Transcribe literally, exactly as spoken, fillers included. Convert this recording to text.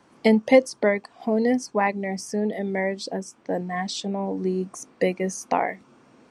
In Pittsburgh, Honus Wagner soon emerged as the National League's biggest star.